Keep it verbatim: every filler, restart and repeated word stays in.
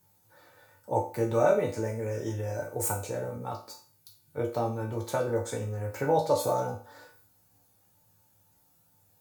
Och då är vi inte längre i det offentliga rummet, utan då träder vi också in i den privata sfären.